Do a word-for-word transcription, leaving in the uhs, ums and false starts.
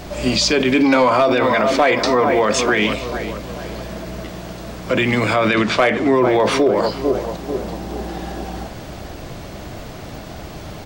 He said he didn't know how they were going to fight World War Three, but he knew how they would fight World War Four.